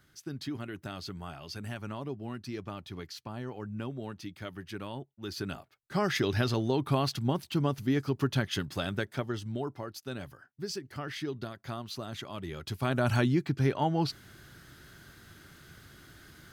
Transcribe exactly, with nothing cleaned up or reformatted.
Less than two hundred thousand miles and have an auto warranty about to expire or no warranty coverage at all? Listen up. CarShield has a low-cost month-to-month vehicle protection plan that covers more parts than ever. Visit carshield.com slash audio to find out how you could pay almost...